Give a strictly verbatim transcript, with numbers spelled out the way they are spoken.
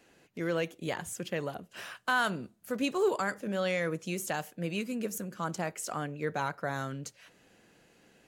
You were like, yes, which I love. Um, for people who aren't familiar with you, Steph, maybe you can give some context on your background